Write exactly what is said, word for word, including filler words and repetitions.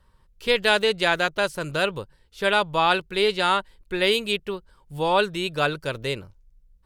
खेढा दे जैदातर संदर्भ छड़ा बाल प्ले जां प्लेइंग इट वाल दी गल्ल करदे न।